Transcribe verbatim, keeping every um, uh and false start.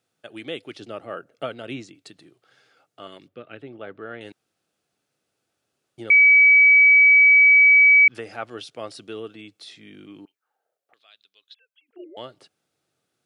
that we make, which is not hard, uh, not easy to do. Um, but I think librarians, you know, they have a responsibility to provide the books that people want.